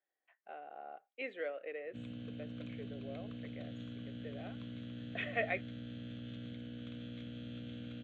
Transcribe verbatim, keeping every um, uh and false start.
Uh, Israel, it is the best country in the world, I guess you can say that. I